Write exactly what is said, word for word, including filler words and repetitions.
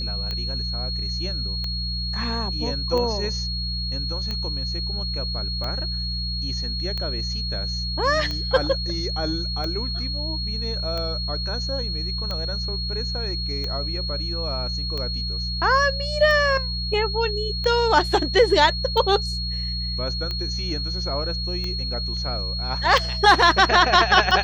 la barriga le estaba creciendo. Ah, y poco. entonces, entonces comencé como que a palpar y sentía cabecitas. Y al, y al, al último vine a, a casa y me di con la gran sorpresa de que había parido a cinco gatitos. ¡Ah, mira! ¡Qué bonito! ¡Bastantes gatos! Bastante, sí, entonces ahora estoy engatusado. Ah.